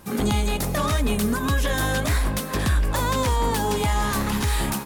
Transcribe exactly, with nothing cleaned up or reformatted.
Мне никто не нужен.